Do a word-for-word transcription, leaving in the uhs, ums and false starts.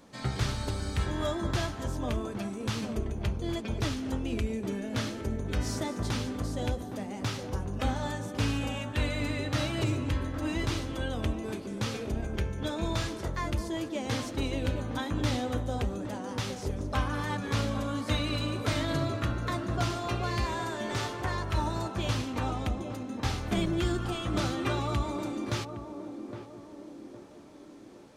Woke up this morning, looked in the mirror, said to myself that I must keep living. We're no longer here, no one to answer yes, dear. I never thought I'd survive losing him, and for a while I cried all day long. Then you came along.